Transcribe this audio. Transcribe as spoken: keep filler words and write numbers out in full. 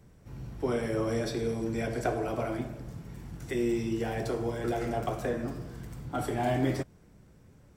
Pues hoy ha sido un día espectacular para mí y ya esto pues es la guinda del pastel, ¿no? Al final el míster